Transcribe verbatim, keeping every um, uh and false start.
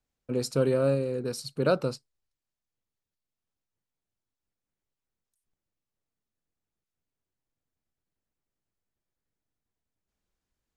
la historia de, de estos piratas.